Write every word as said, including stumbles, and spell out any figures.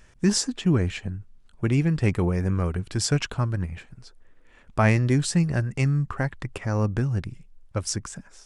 This situation would even take away the motive to such combinations by inducing an impracticability of success.